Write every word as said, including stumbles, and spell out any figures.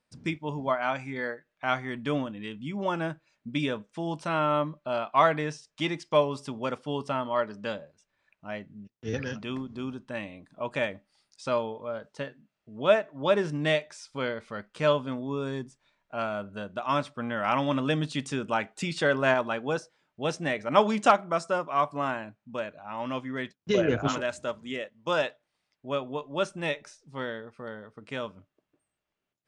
people who are out here out here doing it. If you want to be a full-time uh, artist, get exposed to what a full-time artist does. Like, yeah, do do the thing. Okay, so uh, t- what what is next for for Kelvin Woods, uh, the the entrepreneur? I don't want to limit you to like T-shirt lab. Like, what's what's next? I know we've talked about stuff offline, but I don't know if you're ready to yeah, yeah, some sure. of that stuff yet. But what what what's next for for for Kelvin?